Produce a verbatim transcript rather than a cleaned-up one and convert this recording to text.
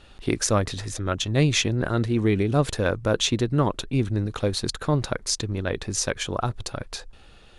He excited his imagination, and he really loved her, but she did not, even in the closest contact, stimulate his sexual appetite.